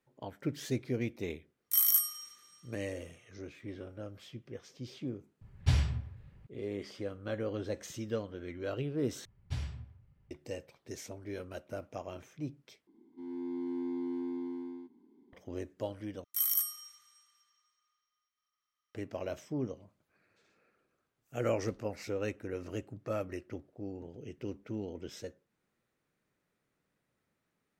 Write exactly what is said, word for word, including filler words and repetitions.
en toute sécurité. Mais je suis un homme superstitieux. Et si un malheureux accident devait lui arriver, être descendu un matin par un flic, trouvé pendu dans par la foudre, alors je penserais que le vrai coupable est au cours, est autour de cette